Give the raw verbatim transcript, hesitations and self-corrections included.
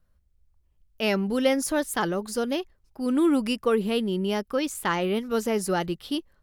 এম্বুলেঞ্চৰ চালকজনে কোনো ৰোগী কঢ়িয়াই নিনিয়াকৈ ছাইৰেন বজাই যোৱা দেখি